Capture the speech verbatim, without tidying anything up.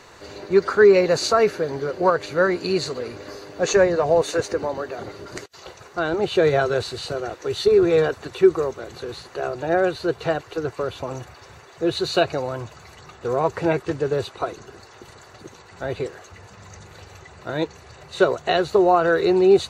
you create a siphon that works very easily. I'll show you the whole system when we're done. All right, let me show you how this is set up. We see we have the two grow beds. There's down there is the tap to the first one. There's the second one. They're all connected to this pipe right here. All right. So as the water in these